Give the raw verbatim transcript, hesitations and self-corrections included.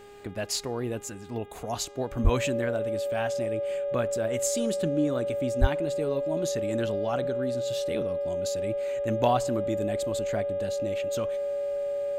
of that story. That's a little cross-sport promotion there that I think is fascinating. But uh, it seems to me like if he's not going to stay with Oklahoma City, and there's a lot of good reasons to stay with Oklahoma City, then Boston would be the next most attractive destination. So